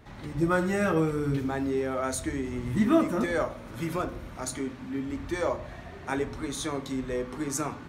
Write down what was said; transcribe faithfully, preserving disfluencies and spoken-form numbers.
Et de manière... Euh, de manière à ce que vivante, le lecteur, hein? vivante, à ce que le lecteur a l'impression qu'il est présent